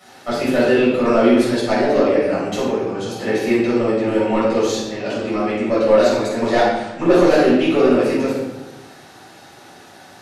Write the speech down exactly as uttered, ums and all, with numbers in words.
Las cifras del coronavirus en España todavía quedan mucho, porque con esos trescientos noventa y nueve muertos en las últimas veinticuatro horas, aunque estemos ya muy lejos del pico de novecientos